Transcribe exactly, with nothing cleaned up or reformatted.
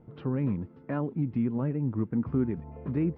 Terrain, L E D lighting group included. Day